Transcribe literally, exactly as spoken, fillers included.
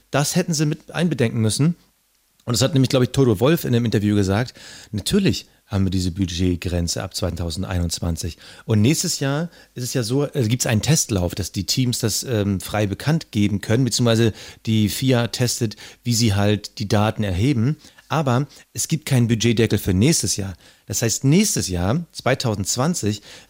Das hätten sie mit einbedenken müssen. Und das hat nämlich, glaube ich, Toto Wolff in einem Interview gesagt. Natürlich haben wir diese Budgetgrenze ab zweitausendeinundzwanzig. Und nächstes Jahr ist es ja so, äh, gibt es einen Testlauf, dass die Teams das ähm, frei bekannt geben können, beziehungsweise die F I A testet, wie sie halt die Daten erheben. Aber es gibt keinen Budgetdeckel für nächstes Jahr. Das heißt, nächstes Jahr, zweitausendzwanzig,